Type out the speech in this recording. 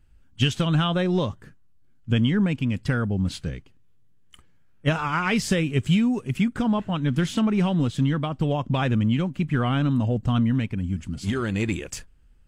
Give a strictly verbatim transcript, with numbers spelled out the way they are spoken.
just on how they look, then you're making a terrible mistake. Yeah, I say if you if you come up on if there's somebody homeless and you're about to walk by them and you don't keep your eye on them the whole time, you're making a huge mistake. You're an idiot.